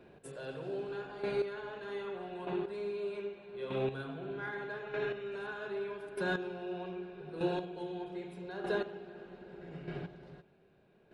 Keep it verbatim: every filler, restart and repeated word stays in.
يسألون أيان يوم الدين يوم هم على النار يفتنون ذوقوا فتنة